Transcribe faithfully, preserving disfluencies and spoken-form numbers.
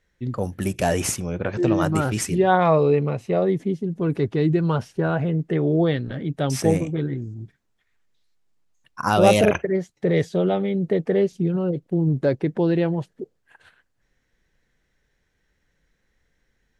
Complicadísimo, yo creo que esto es lo más difícil. Demasiado, demasiado difícil porque aquí hay demasiada gente buena y tampoco Sí. que le gusta. A Cuatro, ver, tres, tres, solamente tres y uno de punta. ¿Qué podríamos?